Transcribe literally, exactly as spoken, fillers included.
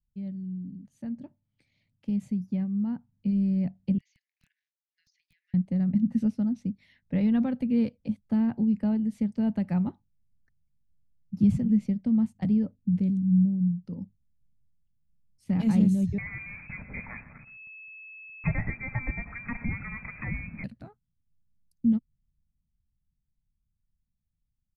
y el centro, que se llama eh, el desierto, no se llama enteramente esa zona, sí, pero hay una parte que está ubicado el desierto de Atacama y es el desierto más árido del mundo. O sea, Ese ahí es... no llueve. ¿Cierto? No.